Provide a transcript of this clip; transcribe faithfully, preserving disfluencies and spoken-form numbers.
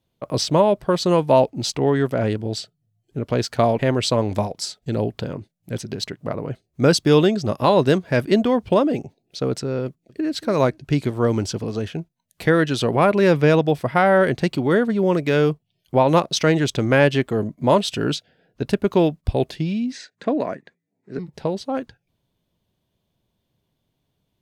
a small personal vault and store your valuables in a place called Hammersong Vaults in Old Town. That's a district, by the way. Most buildings, not all of them, have indoor plumbing, so it's a it's kind of like the peak of Roman civilization. Carriages are widely available for hire and take you wherever you want to go. While not strangers to magic or monsters, the typical Poltees Tollite. Is it Tollsite?